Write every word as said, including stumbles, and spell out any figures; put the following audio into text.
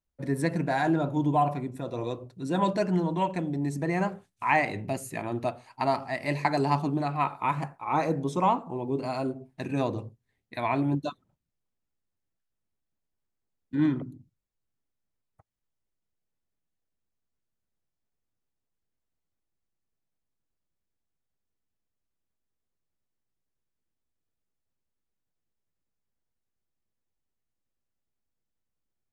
بتتذاكر باقل مجهود وبعرف اجيب فيها درجات. زي ما قلت لك ان الموضوع كان بالنسبه لي انا عائد، بس يعني انت، انا ايه الحاجه اللي هاخد منها ع- ع- عائد بسرعه ومجهود اقل؟ الرياضه يا معلم انت. امم.